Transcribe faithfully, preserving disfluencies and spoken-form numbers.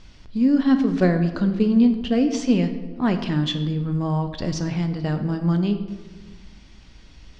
"You have a very convenient place here," I casually remarked as I handed out my money.